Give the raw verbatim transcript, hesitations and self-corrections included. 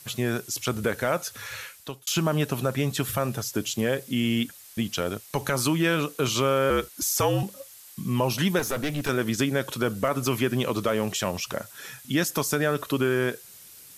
właśnie sprzed dekad, to trzyma mnie to w napięciu fantastycznie i Reacher pokazuje, że są możliwe zabiegi telewizyjne, które bardzo wiernie oddają książkę. Jest to serial, który